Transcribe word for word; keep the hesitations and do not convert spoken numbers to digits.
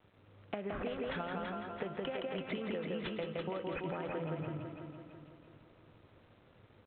At the same time, the gap between the rich and poor is widening.